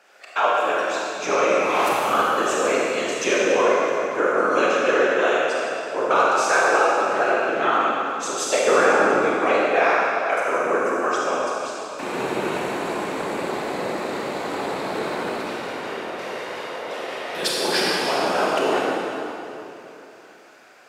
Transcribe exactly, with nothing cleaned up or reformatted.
Outfitters. Joining on the hunt this week is Jim Warrior from Gerber Legendary Blades. We're about to saddle up and head up the mountain, so stick around. We'll be right back after a word from our sponsors. This portion of Wild Outdoor